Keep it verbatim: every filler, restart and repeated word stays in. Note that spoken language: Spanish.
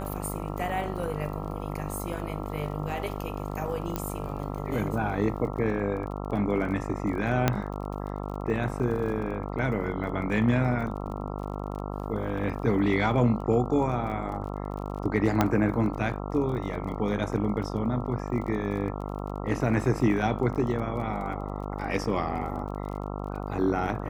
facilitar algo de la comunicación entre lugares que, que está buenísimo, ¿me entendés? Es verdad, y es porque cuando la necesidad te hace, claro, en la pandemia pues te obligaba un poco a, tú querías mantener contacto y al no poder hacerlo en persona, pues sí que esa necesidad pues te llevaba a, a eso, a, a la,